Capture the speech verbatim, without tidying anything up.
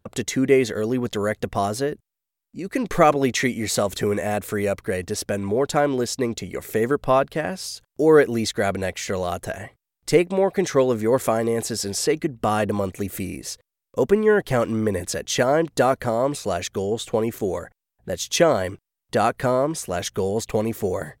up to two days early with direct deposit, you can probably treat yourself to an ad-free upgrade to spend more time listening to your favorite podcasts, or at least grab an extra latte. Take more control of your finances and say goodbye to monthly fees. Open your account in minutes at chime.com slash goals24. That's chime.com slash goals24.